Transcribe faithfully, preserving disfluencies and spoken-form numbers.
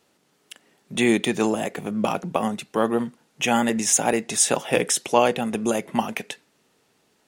Due to the lack of a bug bounty program, Johnny decided to sell her exploit on the black market.